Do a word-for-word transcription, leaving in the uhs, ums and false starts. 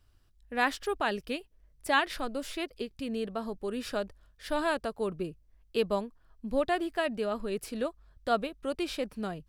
রাষ্ট্রপালকে চার সদস্যের একটি নির্বাহ পরিষদ সহায়তা করবে এবং ভোটাধিকার দেওয়া হয়েছিল তবে প্রতিষেধ নয়।